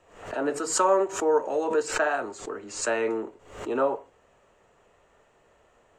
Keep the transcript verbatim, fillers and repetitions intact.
And it's a song for all of his fans where he's saying, you know,